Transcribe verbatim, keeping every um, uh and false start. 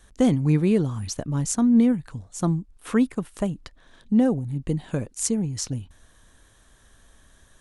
Then we realized that by some miracle, some freak of fate, no one had been hurt seriously.